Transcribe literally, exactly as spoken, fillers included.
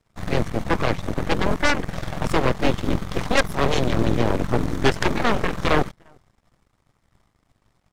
в принципе, пока что это был так, особо отметки никаких нет, сравнения мы делали без камеры.